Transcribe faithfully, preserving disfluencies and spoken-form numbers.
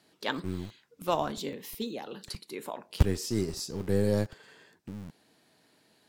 mm. var ju fel, tyckte ju folk. Precis, och det